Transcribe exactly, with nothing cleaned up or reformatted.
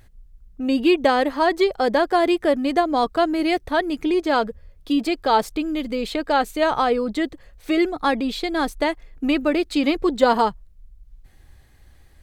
मिगी डर हा जे अदाकारी करने दा मौका मेरे हत्था निकली जाग की जे कास्टिंग निर्देशक आसेआ आयोजत फिल्म आडीशन आस्तै में बड़े चिरें पुज्जा हा।